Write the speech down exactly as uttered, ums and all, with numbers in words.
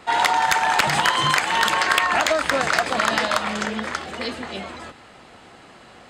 Apa apa? Um, saya suka.